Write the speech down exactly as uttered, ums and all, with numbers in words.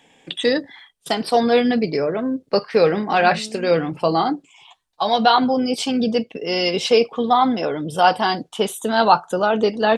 Kötü semptomlarını biliyorum, bakıyorum, Hı hı. araştırıyorum falan. Ama ben bunun için gidip e, şey kullanmıyorum. Zaten testime baktılar, dediler